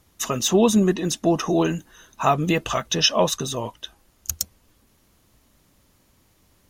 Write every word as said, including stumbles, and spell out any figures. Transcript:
Franzosen mit ins Boot holen, haben wir praktisch ausgesorgt.